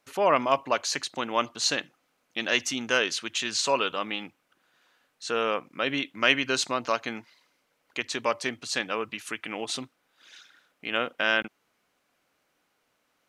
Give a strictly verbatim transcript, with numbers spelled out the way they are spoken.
far I'm up like six point one percent in eighteen days, which is solid. I mean, so maybe maybe this month I can get to about ten percent. That would be freaking awesome, you know. And